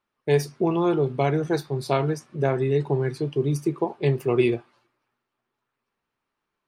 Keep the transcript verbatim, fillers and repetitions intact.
Es uno de los varios responsables de abrir el comercio turístico en Florida.